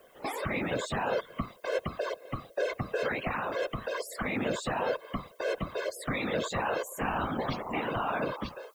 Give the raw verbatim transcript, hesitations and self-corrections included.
Scream and shout. Break out. Scream and shout. Scream and shout. Sound the alarm.